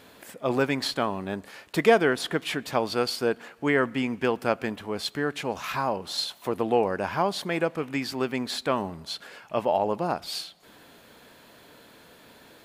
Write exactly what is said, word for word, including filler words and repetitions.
a living stone. And together, Scripture tells us that we are being built up into a spiritual house for the Lord, a house made up of these living stones of all of us.